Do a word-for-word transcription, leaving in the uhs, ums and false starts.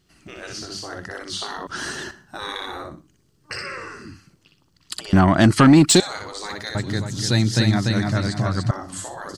business like and so uh, you know, and for me too, it was like, like it's the same thing I think I kind of talked about before.